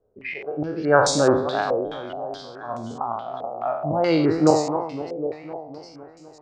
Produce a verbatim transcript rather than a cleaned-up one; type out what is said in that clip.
Nobody else knows how. Um, uh, my aim is not